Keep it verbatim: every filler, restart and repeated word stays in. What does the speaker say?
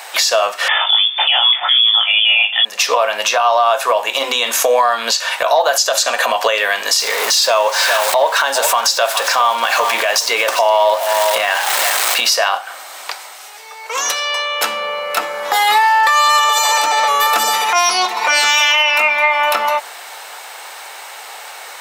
of the Chura and the Jala, through all the Indian forms. You know, all that stuff's going to come up later in the series. So, so all kinds of fun stuff to come. I hope you guys dig it all. Yeah, peace out.